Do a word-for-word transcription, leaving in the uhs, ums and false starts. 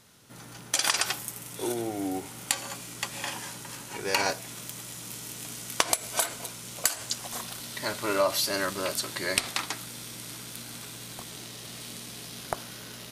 Ooh, look at that. Kind of put it off center, but that's okay.